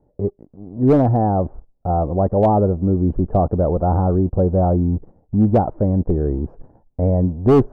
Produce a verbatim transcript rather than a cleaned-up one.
it, you're going to have, uh, like a lot of the movies we talk about with a high replay value, you've got fan theories. And this